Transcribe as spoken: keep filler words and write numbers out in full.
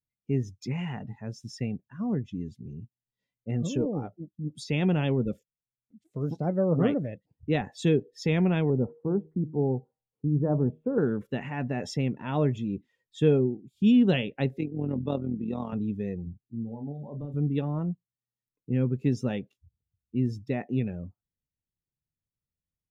his dad has the same allergy as me. And oh. so uh, Sam and I were the first I've ever heard right. of it. Yeah. So Sam and I were the first people he's ever served that had that same allergy. So he, like, I think went above and beyond, even normal above and beyond, you know, because, like, his dad, you know,